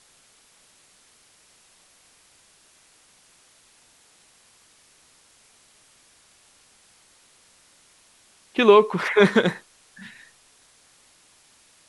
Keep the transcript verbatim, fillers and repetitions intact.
Que louco.